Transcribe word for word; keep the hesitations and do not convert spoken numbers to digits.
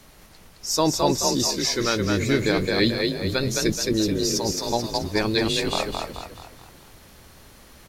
cent trente-six chemin du Vieux Vergueil, vingt-sept mille cent trente Verneuil-sur-Avre